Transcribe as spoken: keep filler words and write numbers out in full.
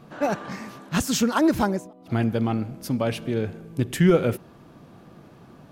Hast du schon angefangen? Ich meine, wenn man zum Beispiel eine Tür öffnet,